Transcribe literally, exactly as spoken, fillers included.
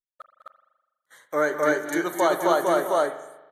Alright, alright, do the fly, fly, fly, fly.